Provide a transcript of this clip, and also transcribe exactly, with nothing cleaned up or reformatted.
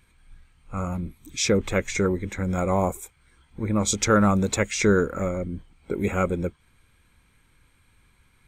um, show texture. We can turn that off. We can also turn on the texture um, that we have in the